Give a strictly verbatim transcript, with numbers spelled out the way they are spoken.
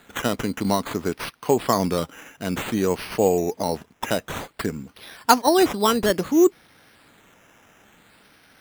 chatting to Marksovitz, co-founder and C F O of TextTim. I've always wondered who